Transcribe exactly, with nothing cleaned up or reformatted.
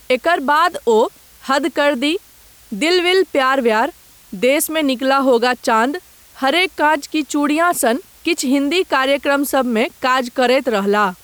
एकर बाद ओ हद कर दी, दिल विल प्यार व्यार, देश में निकला होगा चाँद, हरेक काँच की चूड़ियाँ सन किछु हिन्दी कार्यक्रमसभमे काज करैत रहलाह।